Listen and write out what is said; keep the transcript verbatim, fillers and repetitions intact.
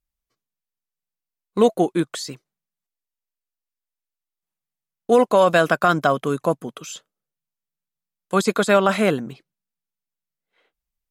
Luku yksi. Ulko-ovelta kantautui koputus. Voisiko se olla Helmi?